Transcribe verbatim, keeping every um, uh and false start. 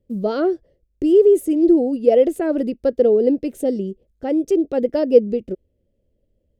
ವಾಹ್! ಪಿ.ವಿ. ಸಿಂಧು ಎರಡ್ ಸಾವಿರದ ಇಪ್ಪತ್ತರ ಒಲಿಂಪಿಕ್ಸಲ್ಲಿ ಕಂಚಿನ್ ಪದಕ ಗೆದ್ಬಿಟ್ರು.